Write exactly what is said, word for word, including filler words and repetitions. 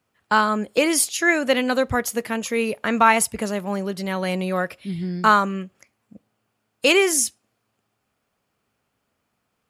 Um, it is true that in other parts of the country, I'm biased because I've only lived in L A and New York. Mm-hmm. Um, it is